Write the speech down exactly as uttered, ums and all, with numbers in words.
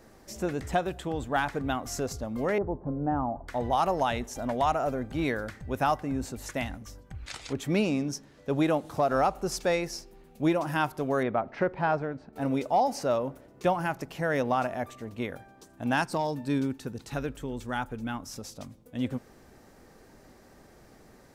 Thanks to the Tether Tools Rapid Mount system, we're able to mount a lot of lights and a lot of other gear without the use of stands, which means that we don't clutter up the space, we don't have to worry about trip hazards, and we also don't have to carry a lot of extra gear. And that's all due to the Tether Tools Rapid Mount system. And you can